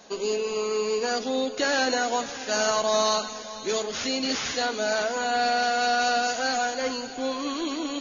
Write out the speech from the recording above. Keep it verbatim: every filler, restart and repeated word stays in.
إِنَّهُ كَانَ غَفَّارًا يُرْسِلِ السَّمَاءَ عَلَيْكُم